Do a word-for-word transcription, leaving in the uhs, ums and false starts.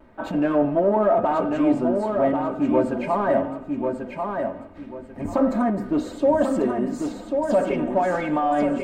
to know more about know Jesus more when about he Jesus was a child. He was a child. And sometimes the sources, sometimes the sources such inquiring minds